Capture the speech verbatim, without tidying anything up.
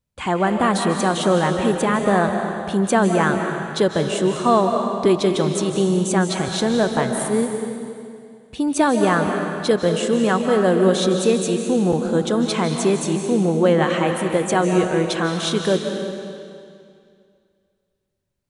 台湾大学教授蓝佩嘉的《拼教养》这本书后，对这种既定印象产生了反思。拼教养这本书描绘了弱势阶级父母和中产阶级父母为了孩子的教育而尝试各